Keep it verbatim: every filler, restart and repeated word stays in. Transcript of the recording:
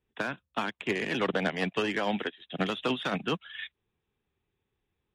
a que el ordenamiento diga, hombre, si usted no lo está usando,